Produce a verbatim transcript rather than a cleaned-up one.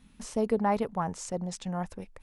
"Say good night at once," said Mister Northwick.